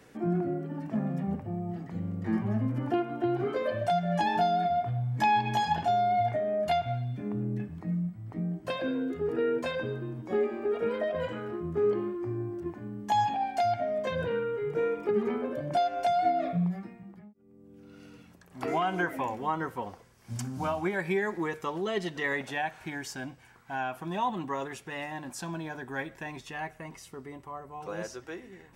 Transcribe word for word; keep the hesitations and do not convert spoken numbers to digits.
Wonderful, wonderful. Well, we are here with the legendary Jack Pearson uh, from the Allman Brothers Band and so many other great things. Jack, thanks for being part of all Glad this. Glad to be here.